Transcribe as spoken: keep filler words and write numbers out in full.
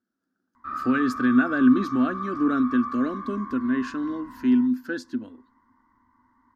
Fue estrenada el mismo año durante el Toronto International Film Festival.